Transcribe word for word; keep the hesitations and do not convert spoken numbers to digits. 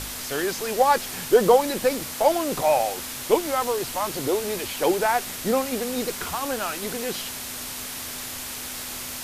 Seriously, watch. They're going to take phone calls. Don't you have a responsibility to show that? You don't even need to comment on it. You can just